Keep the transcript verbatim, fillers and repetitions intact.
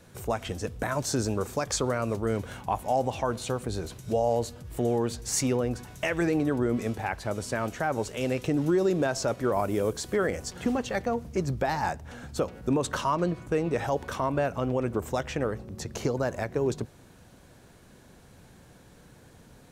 reflections. It bounces and reflects around the room off all the hard surfaces, walls, floors, ceilings. Everything in your room impacts how the sound travels, and it can really mess up your audio experience. Too much echo, it's bad. So the most common thing to help combat unwanted reflection or to kill that echo is to